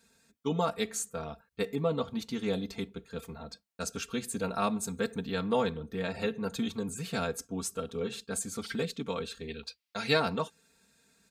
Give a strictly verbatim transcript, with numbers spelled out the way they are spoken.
Dummer Ex-Star, der immer noch nicht die Realität begriffen hat. Das bespricht sie dann abends im Bett mit ihrem Neuen und der erhält natürlich einen Sicherheitsboost dadurch, dass sie so schlecht über euch redet. Ach ja, noch